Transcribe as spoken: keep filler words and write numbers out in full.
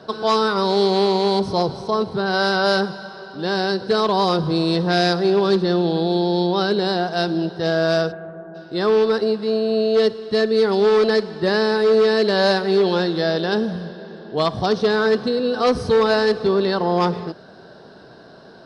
قاعا صفصفا لا ترى فيها عوجا ولا أمتا يومئذ يتبعون الداعي لا عوج له وخشعت الأصوات للرحمن